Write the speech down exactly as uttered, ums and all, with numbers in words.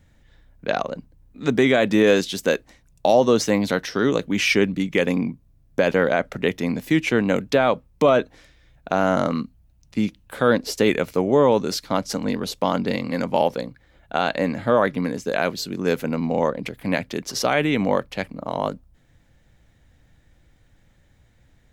valid. The big idea is just that all those things are true. Like, we should be getting better at predicting the future, no doubt. But um, the current state of the world is constantly responding and evolving. Uh, and her argument is that obviously we live in a more interconnected society, a more technological